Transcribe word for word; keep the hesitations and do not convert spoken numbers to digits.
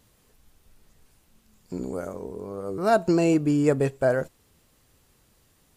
Well, that may be a bit better.